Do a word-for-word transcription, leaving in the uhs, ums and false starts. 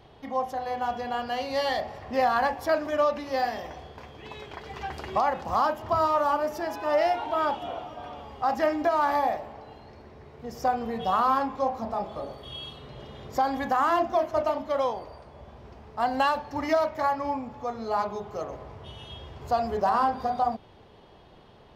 वो से लेना देना नहीं है, ये आरक्षण विरोधी है। और भाजपा और आरएसएस का एकमात्र एजेंडा है कि संविधान को खत्म करो, संविधान को खत्म करो और नागपुरिया कानून को लागू करो। संविधान खत्म